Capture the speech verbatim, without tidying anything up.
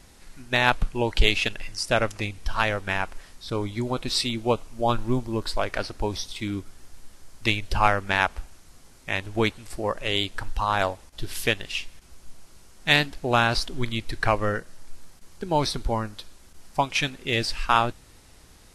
map location instead of the entire map. So you want to see what one room looks like as opposed to the entire map and waiting for a compile to finish. And last, we need to cover the most important function is how